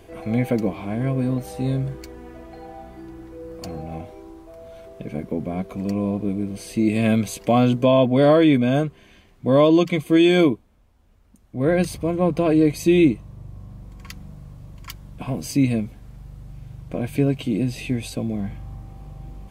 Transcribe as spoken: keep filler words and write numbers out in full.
Maybe if I go higher, I'll be able to see him. I don't know. If I go back a little, I'll be able to see him. SpongeBob, where are you, man? We're all looking for you. Where is SpongeBob dot E X E? I don't see him. But I feel like he is here somewhere.